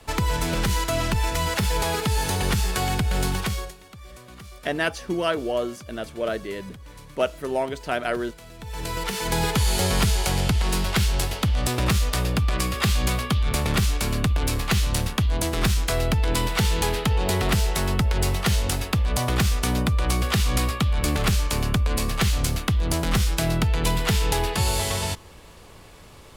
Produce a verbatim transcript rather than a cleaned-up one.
And that's who I was, and that's what I did. But for the longest time, I was...